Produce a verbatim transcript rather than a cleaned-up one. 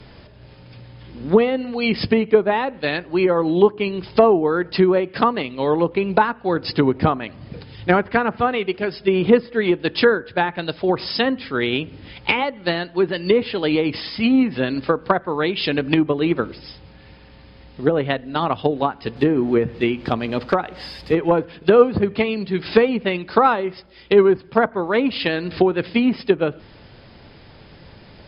When we speak of Advent, we are looking forward to a coming or looking backwards to a coming. Now, it's kind of funny because the history of the church back in the fourth century, Advent was initially a season for preparation of new believers. It really had not a whole lot to do with the coming of Christ. It was those who came to faith in Christ, it was preparation for the feast of a